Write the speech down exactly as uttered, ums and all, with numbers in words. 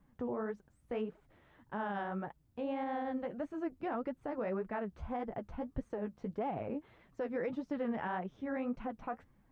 stores safe. Um, and this is a you know good segue. We've got a TED a TED episode today. So if you're interested in uh, hearing TED Talks